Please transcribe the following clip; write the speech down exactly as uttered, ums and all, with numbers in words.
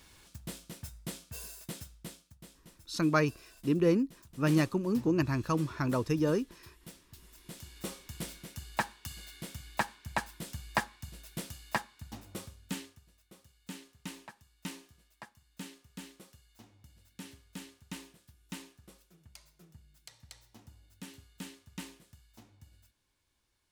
Sân bay, điểm đến và nhà cung ứng của ngành hàng không hàng đầu thế giới.